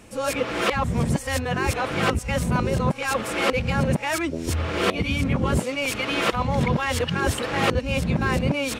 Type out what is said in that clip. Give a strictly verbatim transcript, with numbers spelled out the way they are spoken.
Look at the out from system that I got found sketch. I'm in off out standing down with Karen. Get in, you wasn't it, get in, I'm over when the past the bad and you find in it.